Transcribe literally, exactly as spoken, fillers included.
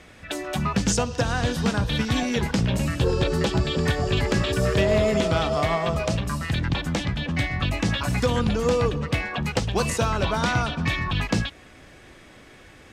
Sometimes when I feel pain in my heart, I don't know what's all about.